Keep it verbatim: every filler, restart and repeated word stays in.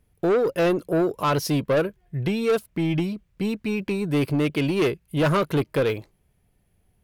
ONORC पर DFPD PPT देखने के लिए यहाँ क्लिक करें।